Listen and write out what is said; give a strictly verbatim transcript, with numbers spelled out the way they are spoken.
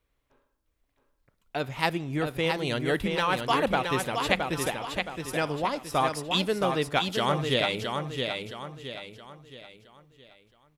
of having your of family having on your, your team. Now, I've thought about this. Now, check this out. Check this out. Now, the White Sox, even though they've got John Jay, John Jay, John Jay, John Jay, John Jay,